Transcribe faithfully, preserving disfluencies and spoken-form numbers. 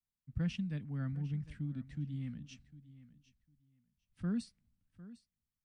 impression that we are moving through the two D image. First, first,